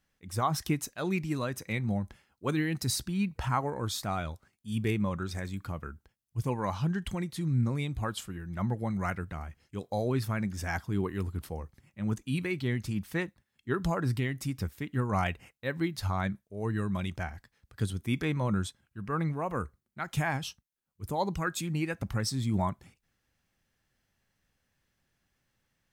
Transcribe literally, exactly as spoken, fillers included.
exhaust kits, L E D lights, and more. Whether you're into speed, power, or style, eBay Motors has you covered. With over one hundred twenty-two million parts for your number one ride or die, you'll always find exactly what you're looking for. And with eBay Guaranteed Fit, your part is guaranteed to fit your ride every time or your money back. Because with eBay Motors, you're burning rubber, not cash. With all the parts you need at the prices you want,